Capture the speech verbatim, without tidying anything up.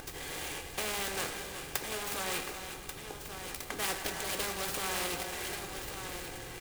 And he was like, that the data was like,